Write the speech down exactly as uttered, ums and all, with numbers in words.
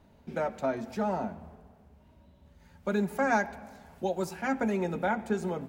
baptized John. But in fact, what was happening in the baptism of